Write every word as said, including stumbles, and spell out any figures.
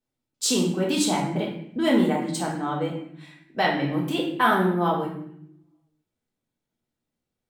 cinque dicembre duemiladiciannove. Benvenuti a un nuovo